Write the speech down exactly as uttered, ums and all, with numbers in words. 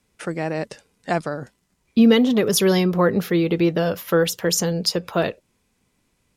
forget it ever. You mentioned it was really important for you to be the first person to put